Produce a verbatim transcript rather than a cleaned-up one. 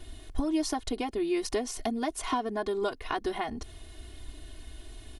Pull yourself together, Eustace, and let's have another look at the hand.